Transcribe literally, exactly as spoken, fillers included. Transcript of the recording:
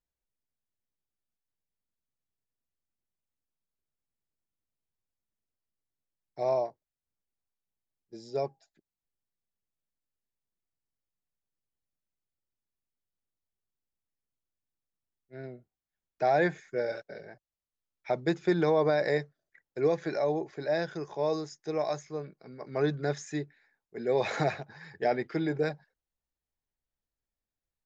اه بالظبط. مم. انت عارف، آه، حبيت فيه اللي هو بقى ايه، اللي هو في الأو... في الاخر خالص طلع اصلا م- مريض نفسي، واللي هو يعني كل ده.